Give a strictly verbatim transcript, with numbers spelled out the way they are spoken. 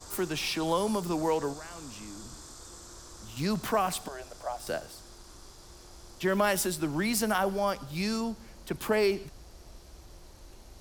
for the shalom of the world around you, you prosper in the process. Jeremiah says, the reason I want you to pray